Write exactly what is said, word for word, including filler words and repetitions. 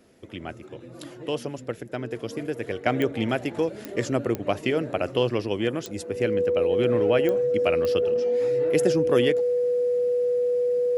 climático. Todos somos perfectamente conscientes de que el cambio climático es una preocupación para todos los gobiernos y especialmente para el gobierno uruguayo y para nosotros. Este es un proyecto